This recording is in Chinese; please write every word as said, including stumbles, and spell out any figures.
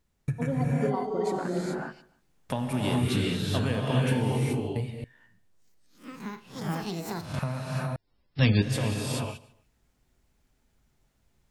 帮助他自己老婆是吧？帮助眼睛啊，不对，帮助哎，他那个叫